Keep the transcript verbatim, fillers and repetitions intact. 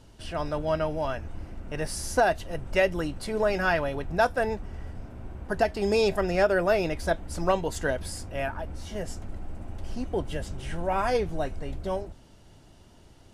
on the one oh one. It is such a deadly two-lane highway with nothing protecting me from the other lane except some rumble strips. And I just, people just drive like they don't